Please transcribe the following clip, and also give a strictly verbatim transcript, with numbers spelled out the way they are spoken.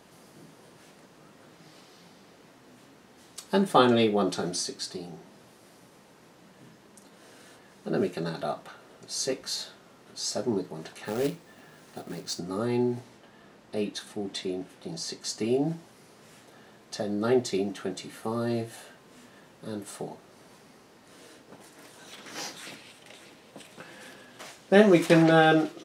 And finally one times sixteen. And then we can add up six, seven with one to carry, that makes nine, eight, fourteen, fifteen, sixteen, ten, nineteen, twenty-five, and four. Then we can um,